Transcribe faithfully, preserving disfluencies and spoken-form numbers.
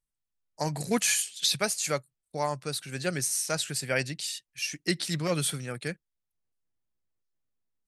En gros, tu- je sais pas si tu vas croire un peu à ce que je vais dire, mais sache que c'est véridique. Je suis équilibreur de souvenirs, ok?